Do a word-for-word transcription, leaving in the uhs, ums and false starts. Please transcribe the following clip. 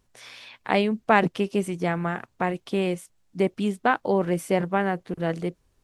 Hay un parque que se llama Parque es- de Pisba o Reserva Natural de